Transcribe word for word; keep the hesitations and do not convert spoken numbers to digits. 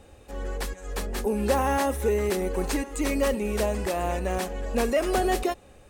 Ungafe konchitinga nilangana na lemba na